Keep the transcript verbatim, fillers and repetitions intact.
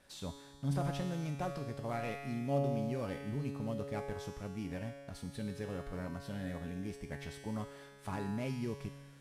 non sta facendo nient'altro che trovare il modo migliore, l'unico modo che ha per sopravvivere, l'assunzione zero della programmazione neurolinguistica, ciascuno fa il meglio che